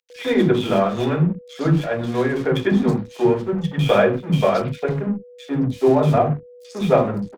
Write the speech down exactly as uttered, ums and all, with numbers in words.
Stehende Planungen durch eine neue Verbindungskurve die beiden Bahnstrecken in Dornach zusammen.